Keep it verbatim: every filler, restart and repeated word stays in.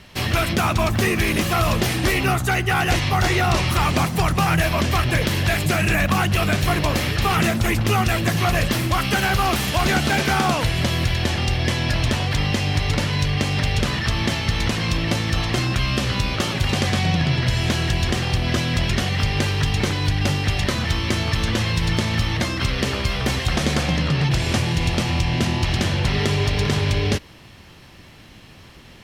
No estamos civilizados y nos señaláis por ello. Jamás formaremos parte de este rebaño de enfermos. Parecéis clones de clones, os tenemos odio eterno.